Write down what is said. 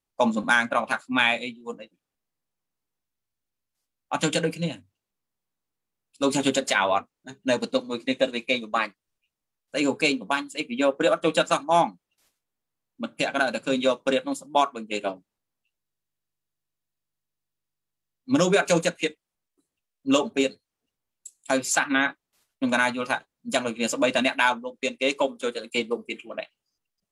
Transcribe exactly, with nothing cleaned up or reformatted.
công sầm bang tròn thạc mai ấy luôn đấy ở châu chất đôi cái này đâu theo châu chất chào ạ nơi vật dụng đôi cái cần về cây của bánh đây của cây của bánh sẽ phải vô bắt châu chất ra ngon mình kẹt cái này là khơi vô bật nó sport bằng gì rồi mà đâu biết châu chất thiệt lộn tiền hay sang na nhưng cái này vô thật chẳng được việc sẽ bay ta nẹt đào lộn tiền kế công cho trận kê lộn tiền của này